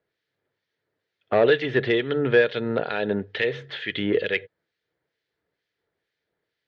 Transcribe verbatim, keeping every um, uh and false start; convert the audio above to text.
Alle diese Themen werden einen Test für die Re